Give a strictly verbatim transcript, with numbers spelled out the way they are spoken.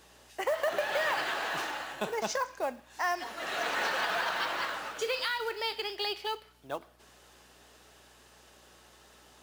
Yeah, with a shotgun. Um, do you think I would make it in Glee Club? Nope.